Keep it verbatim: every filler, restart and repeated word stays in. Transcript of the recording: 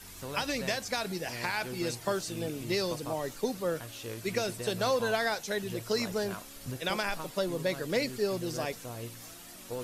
So I think that's got to be the happiest person in the deal is Amari Cooper, because to know that I got traded to Cleveland and I'm gonna have to play with Baker Mayfield is like